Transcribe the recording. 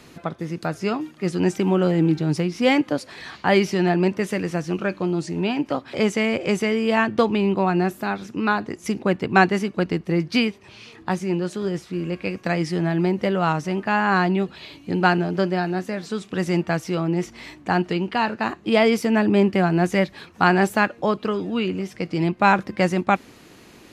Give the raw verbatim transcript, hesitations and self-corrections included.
Participación, que es un estímulo de un millón seiscientos mil, adicionalmente se les hace un reconocimiento. Ese, ese día domingo van a estar más de, cincuenta, más de cincuenta y tres G I T haciendo su desfile que tradicionalmente lo hacen cada año, van, donde van a hacer sus presentaciones tanto en carga y adicionalmente van a hacer, van a estar otros Willys que tienen parte, que hacen parte